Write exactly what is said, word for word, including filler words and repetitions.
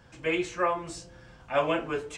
Bass drums, I went with